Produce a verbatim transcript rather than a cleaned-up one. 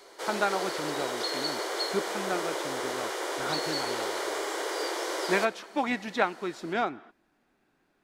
판단하고 정죄하고 있으면 그 판단과 정죄가 나한테 날라옵니다. 내가 축복해 주지 않고 있으면